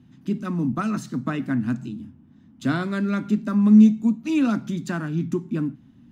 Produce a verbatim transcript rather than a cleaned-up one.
kita membalas kebaikan hatinya. Janganlah kita mengikuti lagi cara hidup yang